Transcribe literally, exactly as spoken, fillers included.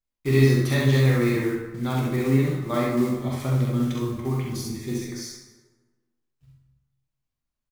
It is a ten-generator, non-abelian Lie group of fundamental importance in physics.